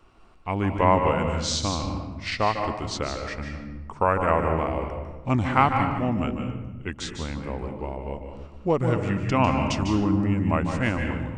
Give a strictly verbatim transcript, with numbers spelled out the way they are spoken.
Ali Baba and his son, shocked at this action, cried out aloud. "Unhappy woman," exclaimed Ali Baba, "what have you done to ruin me and my family?"